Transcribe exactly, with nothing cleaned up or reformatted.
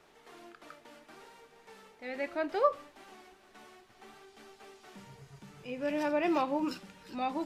तेरे देखंतु एभरि भाबरे महू महू